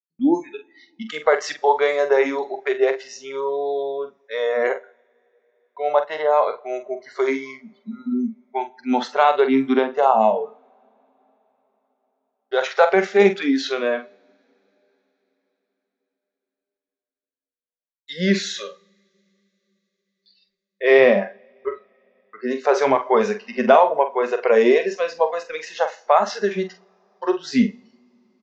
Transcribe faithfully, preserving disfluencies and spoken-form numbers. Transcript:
dúvida. E quem participou ganha daí o, o PDFzinho é, com o material, com, com o que foi com, mostrado ali durante a aula. Eu acho que está perfeito isso, né? Isso. É. Porque tem que fazer uma coisa, que tem que dar alguma coisa para eles, mas uma coisa também que seja fácil da gente produzir.